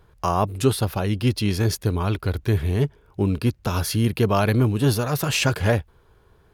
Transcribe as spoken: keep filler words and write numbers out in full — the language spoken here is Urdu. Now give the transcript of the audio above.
آپ جو صفائی کی چیزیں استعمال کرتے ہیں ان کی تاثیر کے بارے میں مجھے ذرا سا شک ہے۔